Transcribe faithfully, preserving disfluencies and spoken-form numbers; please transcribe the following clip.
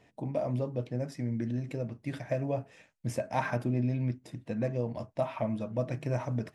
اكون بقى مظبط لنفسي من بالليل كده بطيخه حلوه، مسقعها طول الليل مت- في التلاجة، ومقطعها مظبطها كده حبه